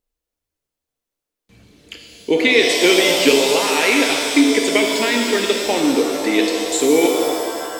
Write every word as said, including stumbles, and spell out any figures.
Okay, it's early July. I think it's about time for another pond update. So